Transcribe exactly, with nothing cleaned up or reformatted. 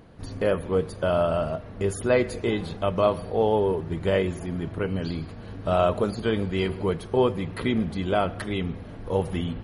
They have got uh, a slight edge above all the guys in the Premier League, uh, considering they've got all the creme de la creme of the